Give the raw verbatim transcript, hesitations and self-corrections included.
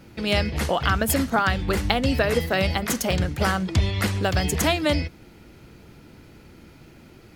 Premium or Amazon Prime with any Vodafone entertainment plan. Love entertainment.